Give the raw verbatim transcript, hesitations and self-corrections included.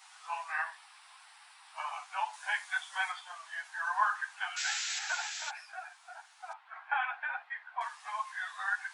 Hello there. Uh, don't take this medicine if you're allergic to it. How the hell are you going to know if you're allergic?